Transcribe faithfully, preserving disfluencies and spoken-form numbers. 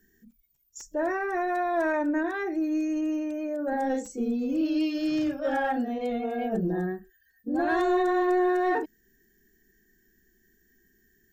Становилась Ивановна на